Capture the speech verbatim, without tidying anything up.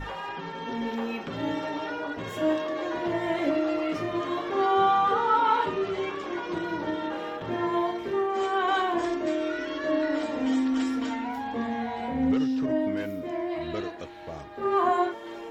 Bir Türkmen, bir ıtbaq.